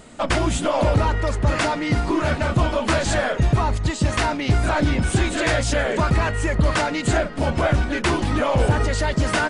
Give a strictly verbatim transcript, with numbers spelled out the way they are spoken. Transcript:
A późno, lato z parkami, w górach nad wodą w lesie. Bawcie się z nami, zanim przyjdzie jesień. Wakacje kochani, ciepło, pewnie dudnią. Zacieszajcie z nami.